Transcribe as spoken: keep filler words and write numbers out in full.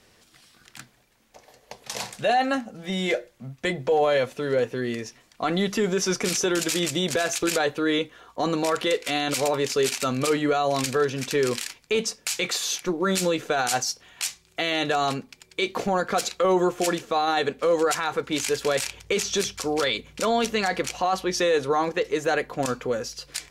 Then, the big boy of three by threes. On YouTube, this is considered to be the best three by three on the market, and well, obviously it's the Moyu Aolong version two. It's extremely fast, and um, it corner cuts over forty-five and over a half a piece this way. It's just great. The only thing I could possibly say is wrong with it is that it corner twists.